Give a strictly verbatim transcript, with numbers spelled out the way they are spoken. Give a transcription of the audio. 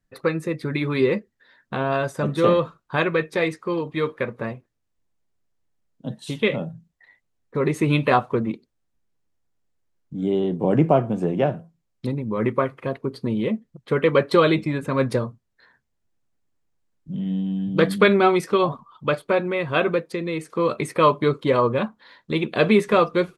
बचपन से जुड़ी हुई है। आ, समझो अच्छा। हर बच्चा इसको उपयोग करता है। ठीक है, अच्छा। थोड़ी सी हिंट आपको दी। ये बॉडी पार्ट में से है क्या? नहीं नहीं, बॉडी पार्ट का कुछ नहीं है। छोटे बच्चों वाली चीजें समझ जाओ। हम्म, बचपन में हम इसको, बचपन में हर बच्चे ने इसको इसका उपयोग किया होगा, लेकिन अभी इसका उपयोग